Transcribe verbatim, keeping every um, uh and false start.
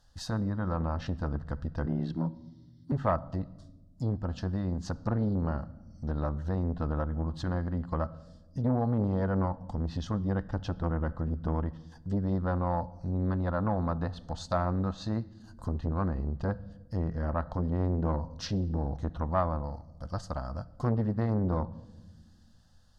risalire alla nascita del capitalismo. Infatti, in precedenza, prima dell'avvento della rivoluzione agricola, gli uomini erano, come si suol dire, cacciatori e raccoglitori, vivevano in maniera nomade, spostandosi continuamente e raccogliendo cibo che trovavano per la strada, condividendo